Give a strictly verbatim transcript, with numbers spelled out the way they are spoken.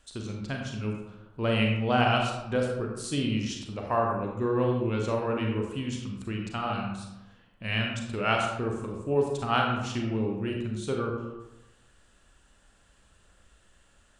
his intention of laying last desperate siege to the heart of a girl who has already refused him three times, and to ask her for the fourth time if she will reconsider